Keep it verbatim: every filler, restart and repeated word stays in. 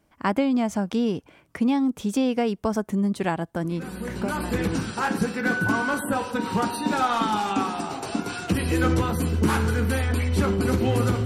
아들 녀석이 그냥 디제이가 이뻐서 듣는 줄 알았더니 그것만.